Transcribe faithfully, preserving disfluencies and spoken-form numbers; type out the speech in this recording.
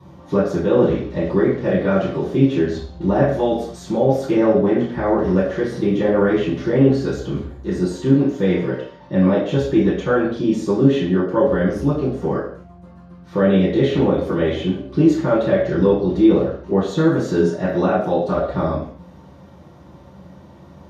flexibility, and great pedagogical features, LabVolt's small-scale wind-power electricity generation training system is a student favorite and might just be the turnkey solution your program is looking for. For any additional information, please contact your local dealer or services at labvolt dot com.